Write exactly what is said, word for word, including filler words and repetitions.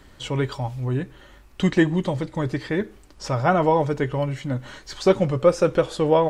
sur l'écran, vous voyez? Toutes les gouttes en fait qui ont été créées, ça n'a rien à voir en fait avec le rendu final. C'est pour ça qu'on ne peut pas s'apercevoir